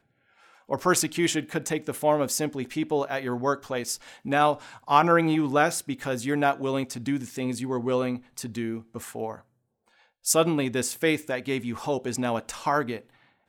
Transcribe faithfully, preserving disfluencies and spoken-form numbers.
Or persecution could take the form of simply people at your workplace now honoring you less because you're not willing to do the things you were willing to do before. Suddenly, this faith that gave you hope is now a target